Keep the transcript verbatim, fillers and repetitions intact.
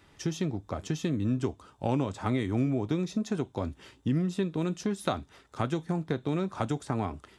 출신 국가, 출신 민족, 언어, 장애, 용모 등 신체 조건, 임신 또는 출산, 가족 형태 또는 가족 상황,